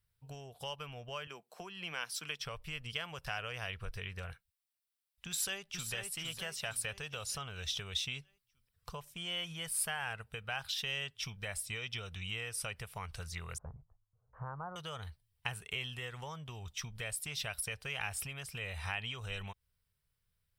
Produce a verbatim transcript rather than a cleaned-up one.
و قاب موبایل و کلی محصول چاپی دیگه هم با طرح‌های هری پاتری دارن. دوست دارید چوب دستی یکی از شخصیت‌های داستان رو داشته باشید؟ کافیه یه سر به بخش چوب دستی‌های جادویی سایت فانتازیو بزنید. همه رو دارن. از الدرواند و چوب دستی شخصیت‌های اصلی مثل هری و هرمیونه